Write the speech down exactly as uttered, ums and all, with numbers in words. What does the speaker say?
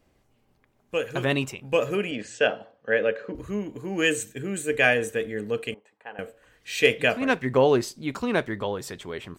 But who, of any team. But who do you sell, right? Like who who who is who's the guys that you're looking to kind of shake you up? Clean up your goalies. You clean up your goalie situation